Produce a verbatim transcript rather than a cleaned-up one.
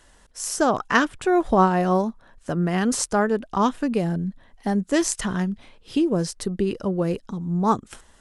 So after a while, the man started off again, and this time he was to be away a month.